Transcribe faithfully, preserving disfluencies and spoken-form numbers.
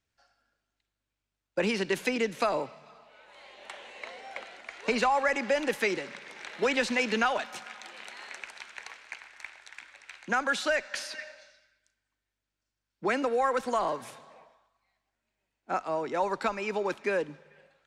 But he's a defeated foe. He's already been defeated. We just need to know it. Number six, win the war with love. Uh-oh, you overcome evil with good.